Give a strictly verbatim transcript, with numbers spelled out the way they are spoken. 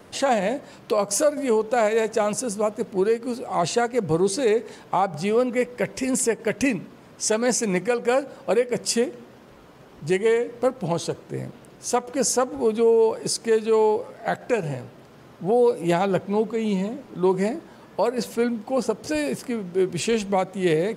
आशा है तो अक्सर ये होता है या चांसेस बात के पूरे की उस आशा के भरोसे आप जीवन के कठिन से कठिन समय से निकलकर और एक अच्छे जगह पर पहुंच सकते हैं। सबके सब वो जो इसके जो एक्टर हैं वो यहाँ लखनऊ के ही हैं लोग हैं और इस फिल्म को सबसे इसकी विशेष बात यह है